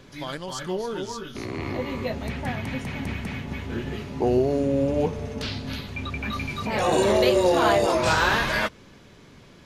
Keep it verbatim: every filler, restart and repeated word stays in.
Final, final scores. scores. I didn't get my crown this time. Oh. Oh, big time on that.